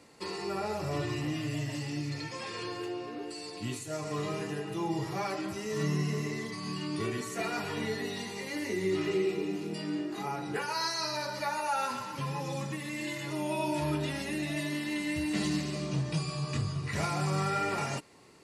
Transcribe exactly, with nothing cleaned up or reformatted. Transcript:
Bisa menyentuh hati, gelisah diri ini. Adakah ku diuji?